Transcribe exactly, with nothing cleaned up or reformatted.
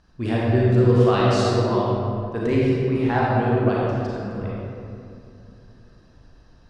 We have been vilified so long that they think we have no right to complain.